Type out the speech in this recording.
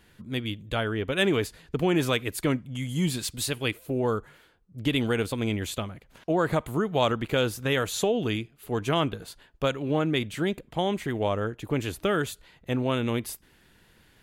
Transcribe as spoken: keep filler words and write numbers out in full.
maybe diarrhea. But anyways, the point is like it's going. You use it specifically for getting rid of something in your stomach. Or a cup of root water because they are solely for jaundice. But one may drink palm tree water to quench his thirst, and one anoints